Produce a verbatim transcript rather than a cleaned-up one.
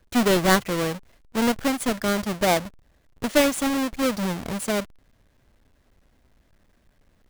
Two days afterward, when the prince had gone to bed, the fairy suddenly appeared to him and said,